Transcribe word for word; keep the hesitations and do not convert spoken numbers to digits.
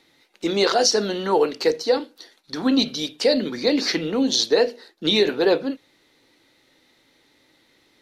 Imi ɣas amennuɣ n Katiya d win i d-yekkan mgal kennu sdat n yirebraben